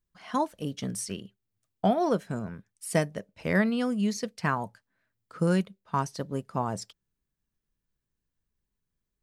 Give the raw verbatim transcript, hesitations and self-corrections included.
Health Agency, all of whom said that perineal use of talc could possibly cause